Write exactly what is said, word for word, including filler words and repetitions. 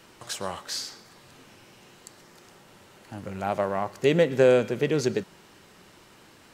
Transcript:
Rocks, rocks. Kind of a lava rock. They made the, the video's a bit